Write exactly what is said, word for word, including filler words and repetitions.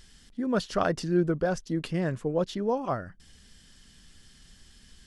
You must try to do the best you can for what you are.